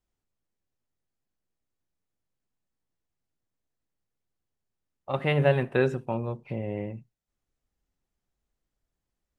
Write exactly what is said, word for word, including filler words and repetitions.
Ok, dale, entonces supongo que...